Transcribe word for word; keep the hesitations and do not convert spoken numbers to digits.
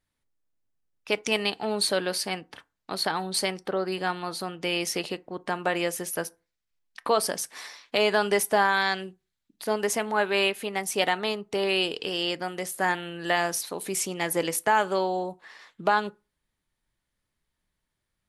que tiene un solo centro, o sea, un centro, digamos, donde se ejecutan varias de estas cosas, eh, donde están, donde se mueve financieramente, eh, donde están las oficinas del Estado, bancos.